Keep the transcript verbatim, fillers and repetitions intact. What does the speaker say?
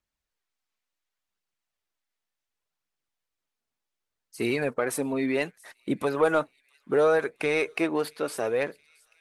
Sí, me parece muy bien. Y pues bueno, brother, qué, qué gusto saber